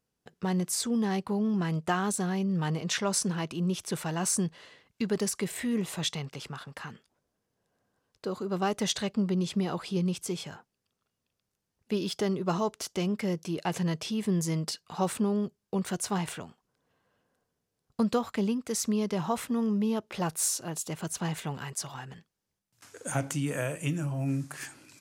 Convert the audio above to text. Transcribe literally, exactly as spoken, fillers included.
Meine Zuneigung, mein Dasein, meine Entschlossenheit, ihn nicht zu verlassen, über das Gefühl verständlich machen kann. Doch über weite Strecken bin ich mir auch hier nicht sicher. Wie ich denn überhaupt denke, die Alternativen sind Hoffnung und Verzweiflung. Und doch gelingt es mir, der Hoffnung mehr Platz als der Verzweiflung einzuräumen. Hat die Erinnerung